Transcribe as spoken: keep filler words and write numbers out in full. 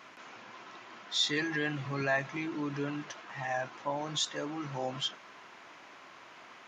Children who likely wouldn't have found stable homes.